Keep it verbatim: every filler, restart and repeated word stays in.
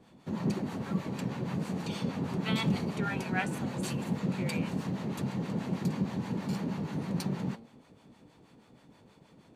Then during the wrestling season period.